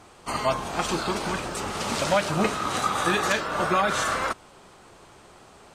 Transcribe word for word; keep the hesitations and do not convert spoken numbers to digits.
Warte, hast du es durchgemacht? Dann mach ich den Hut. Obliged.